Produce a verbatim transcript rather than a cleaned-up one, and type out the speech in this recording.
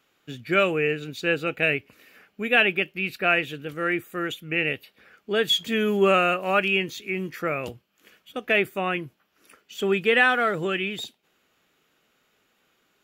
Joe is and says, okay, we got to get these guys at the very first minute. Let's do uh, audience intro. It's okay, fine. So we get out our hoodies.